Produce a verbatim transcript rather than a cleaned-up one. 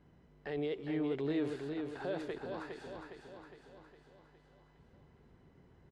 and yet you would live a perfect life.